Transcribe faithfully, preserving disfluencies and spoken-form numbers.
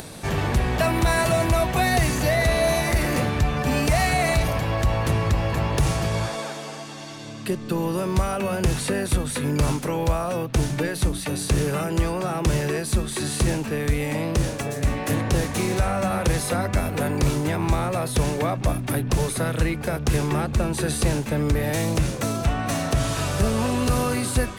Tan malo no puede ser, yeah. Que todo es malo en exceso. Si no han probado tus besos, si hace daño dame de eso, se siente bien. El tequila da resaca, las niñas malas son guapas. Hay cosas ricas que matan, se sienten bien. El mundo dice